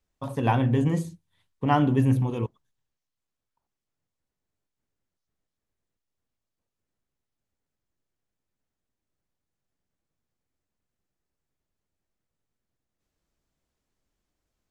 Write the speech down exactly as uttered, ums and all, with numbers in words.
الشخص اللي عامل بيزنس يكون عنده بيزنس موديل.